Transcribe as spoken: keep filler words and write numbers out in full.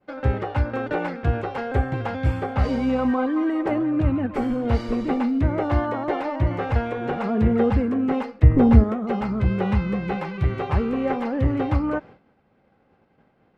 మల్లి వెన్నెన తిరాతి తిన్నా నాలో దిన్నెక్కునా